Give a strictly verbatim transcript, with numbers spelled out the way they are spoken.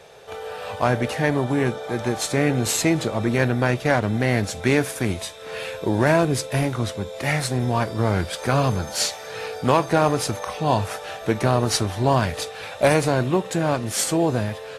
I became aware that, that standing in the centre, I began to make out a man's bare feet. Around his ankles were dazzling white robes, garments, not garments of cloth, but garments of light. As I looked out and saw that,